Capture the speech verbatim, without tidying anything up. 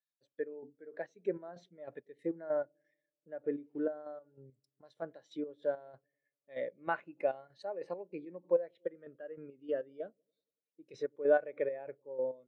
pero, pero casi que más me apetece una, una película más fantasiosa, eh, mágica, ¿sabes? Algo que yo no pueda experimentar en mi día a día y que se pueda recrear con,